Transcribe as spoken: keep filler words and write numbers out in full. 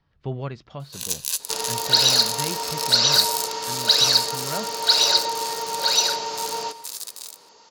for what is possible. And so then they pick them up and somewhere else.